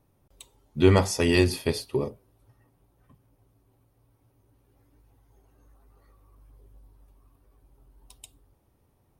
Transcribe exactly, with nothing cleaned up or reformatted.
Deux marseillaises festoient.